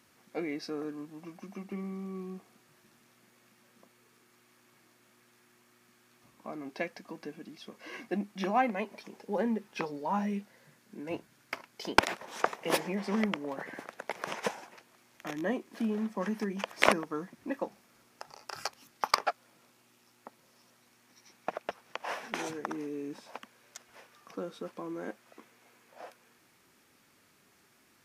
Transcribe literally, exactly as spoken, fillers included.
Okay, so on technical difficulties. So then July nineteenth. We'll end July nineteenth. And here's the reward. A nineteen forty-three silver nickel. There is close up on that.